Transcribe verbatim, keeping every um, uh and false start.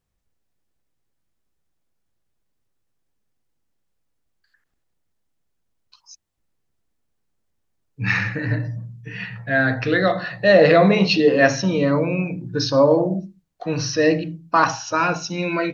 É, que legal. É, realmente, é assim, é um, o pessoal consegue passar assim uma